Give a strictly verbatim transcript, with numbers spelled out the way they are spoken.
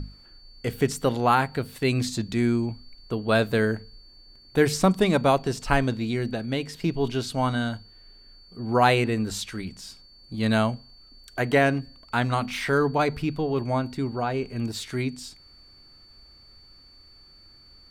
If it's the lack of things to do, the weather, there's something about this time of the year that makes people just want to riot in the streets, you know? Again, I'm not sure why people would want to riot in the streets.